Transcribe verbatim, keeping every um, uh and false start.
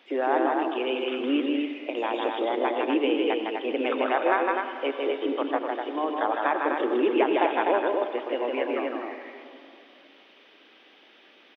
ciudadano que quiere influir en la sociedad en la que vive y en la que quiere mejorarla, es, es importantísimo trabajar, contribuir y alzar la voz, porque este gobierno